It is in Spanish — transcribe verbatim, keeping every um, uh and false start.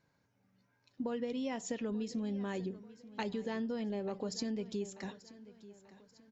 Volvería a hacer lo mismo en mayo, ayudando en la evacuación de Kiska.